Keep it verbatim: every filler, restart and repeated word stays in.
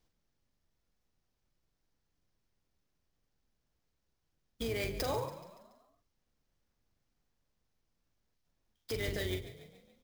direito, direito de